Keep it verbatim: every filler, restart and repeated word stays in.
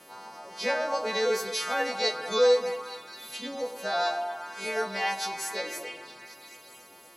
Generally what we do is we try to get good fuel to air matching steady state.